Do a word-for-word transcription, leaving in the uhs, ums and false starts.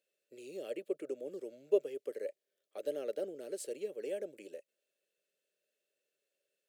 நீ அடிபட்டுடுமோன்னு ரொம்ப பயப்படுற, அதனால தான் உன்னால சரியா விளையாட முடியல.